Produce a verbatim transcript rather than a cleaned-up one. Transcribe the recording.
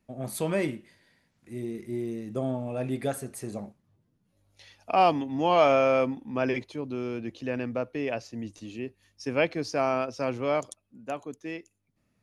en sommeil et, et dans la Liga cette saison? Ah, m- moi, euh, ma lecture de, de Kylian Mbappé est assez mitigée. C'est vrai que c'est un, c'est un joueur, d'un côté,